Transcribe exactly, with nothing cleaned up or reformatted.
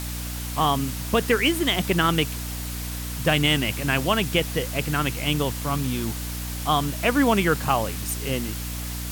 Um, but there is an economic dynamic, and I want to get the economic angle from you. Um, every one of your colleagues, and